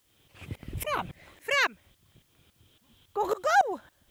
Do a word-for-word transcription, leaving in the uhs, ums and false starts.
Fram, fram! Go, go, go!